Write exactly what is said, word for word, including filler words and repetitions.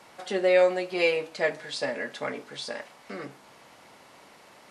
after they only gave ten percent or twenty percent. Hmm.